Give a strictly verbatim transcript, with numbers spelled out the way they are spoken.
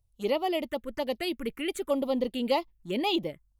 இரவல் எடுத்த புத்தகத்தை இப்படி கிழிச்சு கொண்டு வந்திருக்கீங்க, என்ன இது?